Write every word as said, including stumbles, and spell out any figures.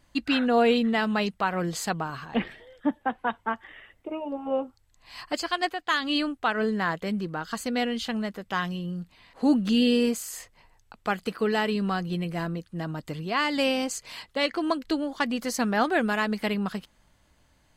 Pinoy na may parol sa bahay. True. At saka natatangi yung parol natin, di ba? Kasi meron siyang natatanging hugis, partikular yung mga ginagamit na materyales. Dahil kung magtungo ka dito sa Melbourne, marami ka rin makikita